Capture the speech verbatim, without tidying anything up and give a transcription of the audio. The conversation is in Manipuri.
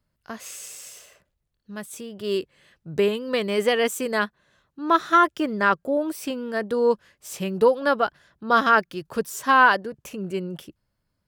ꯑꯁ, ꯃꯁꯤꯒꯤ ꯕꯦꯡꯛ ꯃꯦꯅꯦꯖꯔ ꯑꯁꯤꯅ ꯃꯍꯥꯛꯀꯤ ꯅꯥꯀꯣꯡꯁꯤꯡ ꯑꯗꯨ ꯁꯦꯡꯗꯣꯛꯅꯕ ꯃꯍꯥꯛꯀꯤ ꯈꯨꯠꯁꯥ ꯑꯗꯨ ꯊꯤꯡꯖꯤꯟꯈꯤ꯫